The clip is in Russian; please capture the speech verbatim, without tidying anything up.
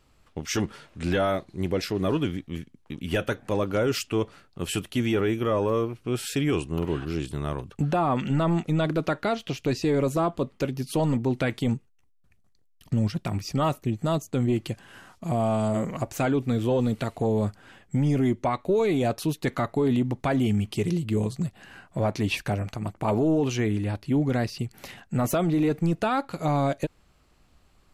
В общем, для небольшого народа, я так полагаю, что все-таки вера играла серьезную роль в жизни народа. Да, нам иногда так кажется, что Северо-Запад традиционно был таким, ну, уже там в восемнадцатом-девятнадцатом веке, абсолютной зоной такого мира и покоя и отсутствия какой-либо полемики религиозной, в отличие, скажем, там, от Поволжья или от юга России. На самом деле это не так.